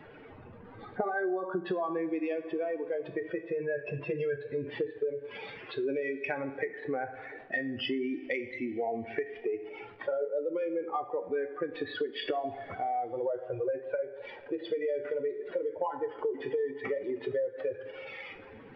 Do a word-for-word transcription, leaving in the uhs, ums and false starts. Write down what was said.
Hello, welcome to our new video. Today we're going to be fitting the continuous ink system to the new Canon Pixma M G eighty-one fifty. So at the moment I've got the printer switched on. Uh, I'm going to open the lid. So this video is going to be it's going to be quite difficult to do to get you to be able to